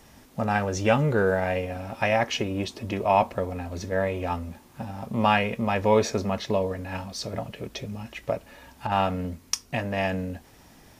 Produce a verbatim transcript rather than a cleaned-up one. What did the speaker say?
When I was younger, I, uh, I actually used to do opera when I was very young. Uh, my, my voice is much lower now, so I don't do it too much. But um, and then